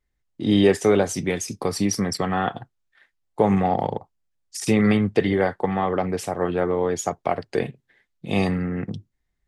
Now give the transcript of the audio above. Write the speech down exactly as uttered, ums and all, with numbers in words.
Y esto de la ciberpsicosis me suena como, sí me intriga cómo habrán desarrollado esa parte en